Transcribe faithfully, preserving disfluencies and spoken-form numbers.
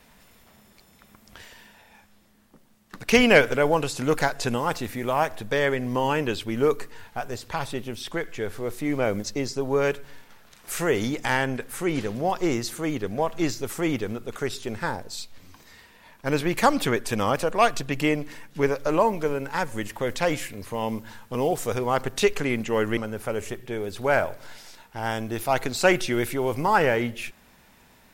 The keynote that I want us to look at tonight, if you like, to bear in mind as we look at this passage of Scripture for a few moments, is the word free and freedom. What is freedom? What is the freedom that the Christian has? And as we come to it tonight, I'd like to begin with a longer than average quotation from an author whom I particularly enjoy reading, and the fellowship do as well. And if I can say to you, if you're of my age,